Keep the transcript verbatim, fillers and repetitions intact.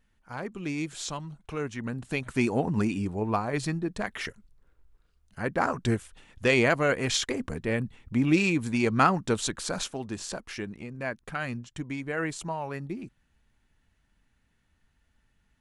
I believe some clergymen think the only evil lies in detection. I doubt if they ever escape it, and believe the amount of successful deception in that kind to be very small indeed.